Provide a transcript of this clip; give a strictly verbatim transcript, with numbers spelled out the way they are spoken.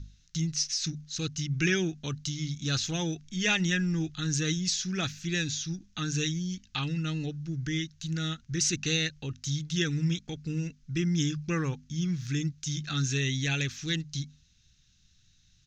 so ti bleu o ti yaswao ia nieno anzai su la filen su anzai auna ngobu be tina beseke o ti die ngumi kokun be mi ikporo invlenti anzai yale fuenti